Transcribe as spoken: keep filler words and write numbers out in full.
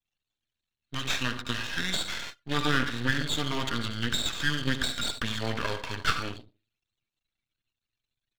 Much like the haze, whether it rains or not in the next few weeks is beyond our control.